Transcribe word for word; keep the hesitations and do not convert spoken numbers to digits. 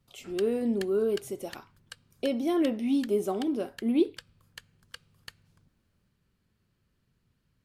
tueux, noueux, et cetera. Eh bien, le buis des Andes, lui,